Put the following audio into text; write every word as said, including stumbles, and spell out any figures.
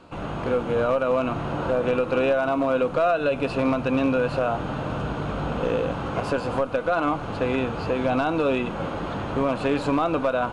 Creo que ahora, bueno, ya que el otro día ganamos de local, hay que seguir manteniendo esa, eh, hacerse fuerte acá, ¿no? Seguir, seguir ganando y, y bueno, seguir sumando para,